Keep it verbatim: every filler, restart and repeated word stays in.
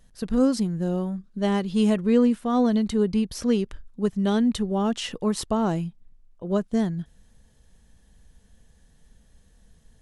Supposing, though, that he had really fallen into a deep sleep, with none to watch or spy, what then?